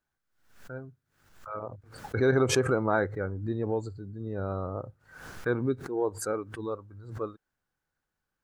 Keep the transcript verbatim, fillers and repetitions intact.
فاهم. آه، كده كده مش هيفرق معاك يعني، الدنيا باظت، الدنيا خربت، هو سعر الدولار بالنسبة